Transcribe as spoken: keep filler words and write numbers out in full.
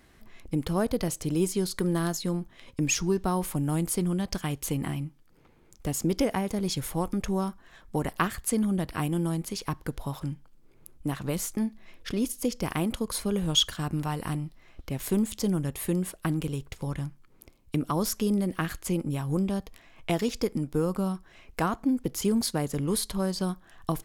nimmt heute das Thelesius-Gymnasium im Schulbau von neunzehnhundertdreizehn ein. Das mittelalterliche Pfortentor wurde achtzehnhunderteinundneunzig abgebrochen. Nach Westen schließt sich der eindrucksvolle Hirschgrabenwall an, der fünfzehnhundertfünf angelegt wurde. Im ausgehenden achtzehnten Jahrhundert errichteten Bürger Garten- bzw. Lusthäuser auf